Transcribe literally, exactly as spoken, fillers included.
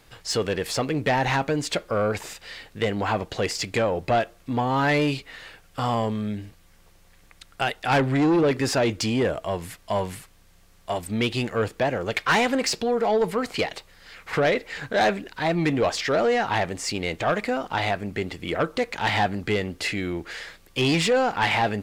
so that if something bad happens to Earth, then we'll have a place to go. But my, um, I I really like this idea of of of making Earth better. Like, I haven't explored all of Earth yet, right? I've I haven't been to Australia. I haven't seen Antarctica. I haven't been to the Arctic. I haven't been to Asia. I haven't